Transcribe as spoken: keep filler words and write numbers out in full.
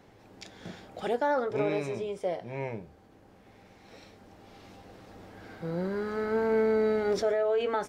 これからのプロレス人生、うんうん、うーんそれを今